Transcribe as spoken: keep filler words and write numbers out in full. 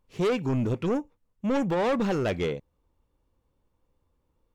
সেই গোন্ধটো মোৰ বৰ ভাল লাগে।